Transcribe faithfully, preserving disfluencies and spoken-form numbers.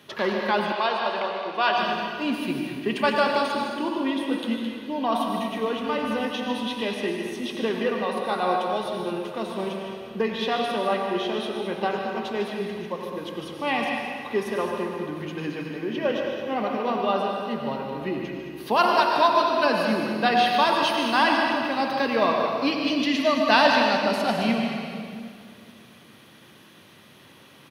cair em caso de mais uma derrota por Vasco. Enfim, a gente vai tratar sobre tudo isso aqui no nosso vídeo de hoje, mas antes não se esquece aí de se inscrever no nosso canal, ativar o sininho das notificações, deixar o seu like, deixar o seu comentário, compartilhar esse vídeo com os boxeiros que você conhece, porque será o tempo do vídeo da Resenha Alvinegra de hoje. Meu nome é Matheus Barbosa e bora pro vídeo. Fora da Copa do Brasil, das fases finais do Campeonato Carioca e em desvantagem na Taça Rio,